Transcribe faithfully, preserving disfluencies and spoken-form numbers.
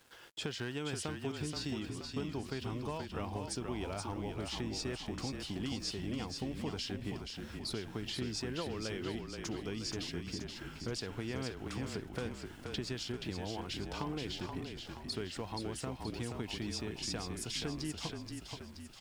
确实，因为三伏天气温度非常高，然后自古以来韩国会吃一些补充体力且营养丰富的食品，所以会吃一些肉类为主的一些食品，而且会因为补充水分，这些食品往往是汤类食品，所以说韩国三伏天会吃一些像参鸡汤。